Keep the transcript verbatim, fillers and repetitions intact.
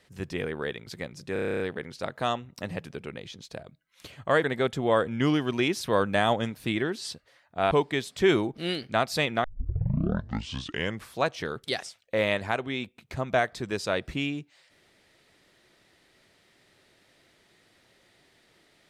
the daily ratings. Again, it's daily ratings dot com, and head to the donations tab. All right, we're going to go to our newly released, or now in theaters, uh, Focus two. Mm. Not saying not. This is Anne Fletcher. Yes. And how do we come back to this I P?